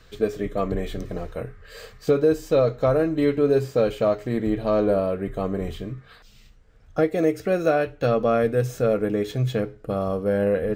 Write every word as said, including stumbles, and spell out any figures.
this recombination can occur. So this uh, current due to this uh, Shockley-Reed-Hall uh, recombination, I can express that uh, by this uh, relationship uh, where